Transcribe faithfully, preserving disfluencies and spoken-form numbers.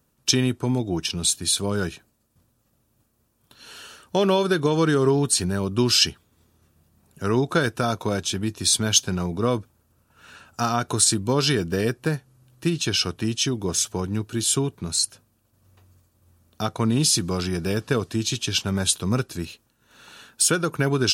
čini po mogućnosti svojoj. On ovdje govori o ruci, ne o duši. Ruka je ta koja će biti smeštena u grob, a ako si Božje dete, ti ćeš otići u Gospodnju prisutnost. Ako nisi Božje dete, otići ćeš na mesto mrtvih, sve dok ne budeš